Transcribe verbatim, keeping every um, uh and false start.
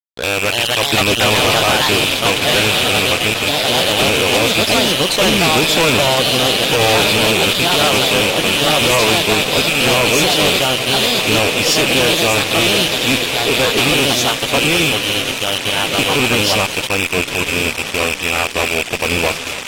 He could have been slapped if I go to the